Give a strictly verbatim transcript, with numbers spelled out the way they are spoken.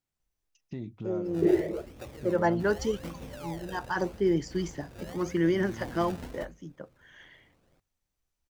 Sí, claro. Eh, pero Bariloche es como una parte de Suiza, es como si le hubieran sacado un pedacito.